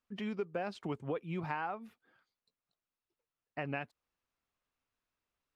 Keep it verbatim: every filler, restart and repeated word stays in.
do the best with what you have, and that's